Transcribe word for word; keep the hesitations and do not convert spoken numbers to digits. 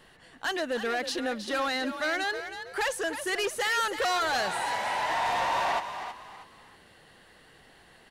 Under the direction of Joanne Fernan, Crescent City Sound Chorus.